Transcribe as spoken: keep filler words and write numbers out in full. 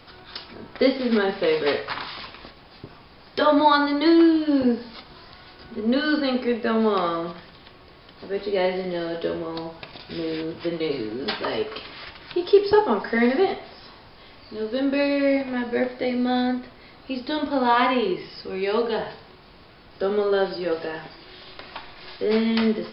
This is my favorite. Domo on the news! The news anchor Domo. I bet you guys know Domo knew the news. Like, he keeps up on current events. November, my birthday month, he's doing Pilates or yoga. Domo loves yoga. Then